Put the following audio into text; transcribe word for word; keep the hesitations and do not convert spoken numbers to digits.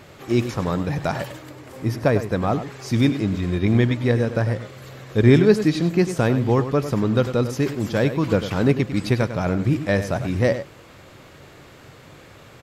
एक समान रहता है। इसका इस्तेमाल सिविल इंजीनियरिंग में भी किया जाता है। रेलवे स्टेशन के साइन बोर्ड पर समंदर तल से ऊंचाई को दर्शाने के पीछे का कारण भी ऐसा ही है।